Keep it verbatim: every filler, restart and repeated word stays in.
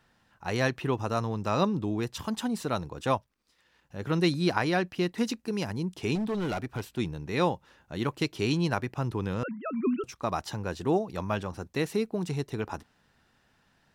아이알피로 받아놓은 다음 노후에 천천히 쓰라는 거죠. 그런데 이 아이알피의 퇴직금이 아닌 개인 돈을 납입할 수도 있는데요. 이렇게 개인이 납입한 돈은 연금저축과 마찬가지로 연말정산 때 세액공제 혜택을 받